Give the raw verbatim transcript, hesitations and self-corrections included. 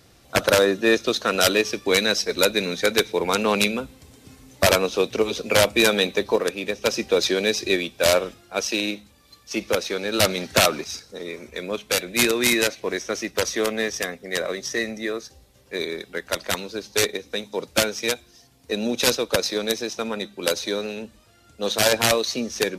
A través de estos canales se pueden hacer las denuncias de forma anónima para nosotros rápidamente corregir estas situaciones, evitar así situaciones lamentables. Eh, hemos perdido vidas por estas situaciones, se han generado incendios, eh, recalcamos este, esta importancia. En muchas ocasiones esta manipulación nos ha dejado sin servicio